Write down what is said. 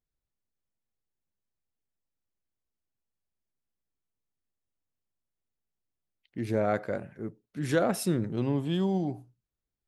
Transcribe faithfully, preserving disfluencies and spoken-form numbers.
Já, cara. Eu, já, assim, eu não vi o.